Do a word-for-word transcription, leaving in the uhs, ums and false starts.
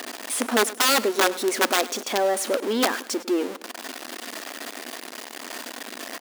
Suppose all the Yankees would like to tell us what we ought to do.